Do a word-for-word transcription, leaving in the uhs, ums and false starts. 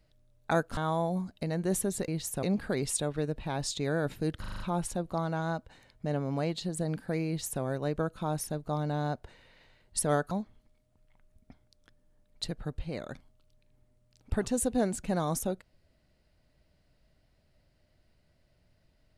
Our now, and this is so increased over the past year. Our food costs have gone up, minimum wage has increased, so our labor costs have gone up. So our goal to prepare. Participants can also